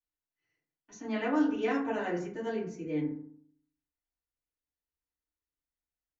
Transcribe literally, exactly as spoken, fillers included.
Assenyaleu el dia per a la visita de l'incident.